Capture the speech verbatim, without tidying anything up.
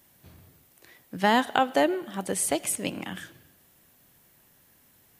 Hver av dem hadde seks vinger.